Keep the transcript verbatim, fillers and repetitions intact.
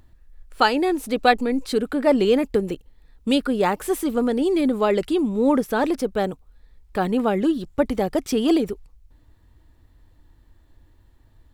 Finance department చురుకుగా లేనట్టుంది. మీకు యాక్సెస్ ఇవ్వమని నేను వాళ్ళకి మూడుసార్లు చెప్పాను, కానీ వాళ్ళు ఇప్పటిదాకా చెయ్యలేదు.